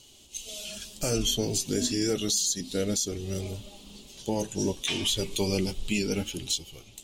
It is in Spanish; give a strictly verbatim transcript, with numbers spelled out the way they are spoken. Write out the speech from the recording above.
Alfons decide resucitar a su hermano, por lo que usa toda la Piedra Filosofal.